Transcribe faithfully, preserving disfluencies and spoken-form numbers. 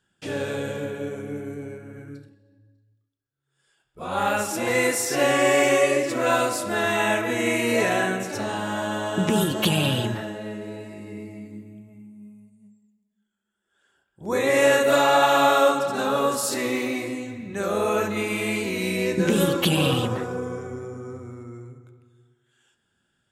Parsley, sage, rosemary, and thyme. B-Game. Without no sin, no need. B-Game.